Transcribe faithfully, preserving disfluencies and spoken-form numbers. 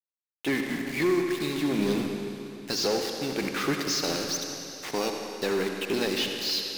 The European Union has often been criticized for their regulations.